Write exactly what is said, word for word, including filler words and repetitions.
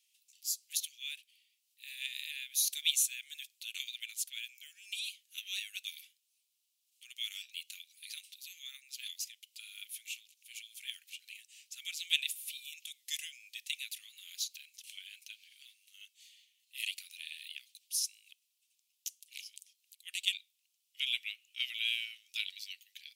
Hvis du har, eh, hvis du skal vise minutter da, og du vil at det skal være null komma ni, ja, hva gjør du da? Når du bare har et nitall, ikke sant? Og så har han liksom javascript-funksjoner for å gjøre det forskjellige ting. Så det er bare sånn veldig fint og grundig ting. Jeg tror han er student på N T N U, han Erik André Jacobsen. God artikkel. Veldig bra. Det er veldig deilig med sånne konkrete